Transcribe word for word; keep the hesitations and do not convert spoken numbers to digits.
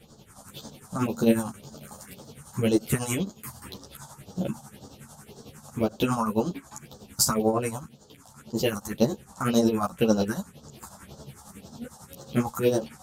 നമുക്ക് വെളിച്ചെണ്ണയും വറ്റൽമുളകും സവോളയും ചേർത്തിട്ട് ആണ് ഇത് വറുത്തിടുന്നത്. നമുക്ക്